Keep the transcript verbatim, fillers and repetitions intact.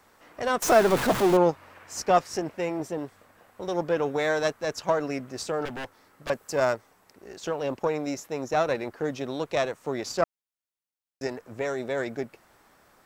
And outside of a couple little scuffs and things and a little bit of wear, that, that's hardly discernible. But uh, certainly I'm pointing these things out. I'd encourage you to look at it for yourself. It's in very, very good